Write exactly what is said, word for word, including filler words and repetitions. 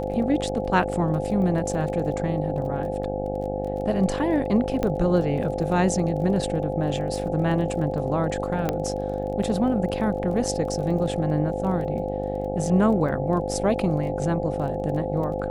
He reached the platform a few minutes after the train had arrived. That entire incapability of devising administrative measures for the management of large crowds, which is one of the characteristics of Englishmen in authority, is nowhere more strikingly exemplified than at York.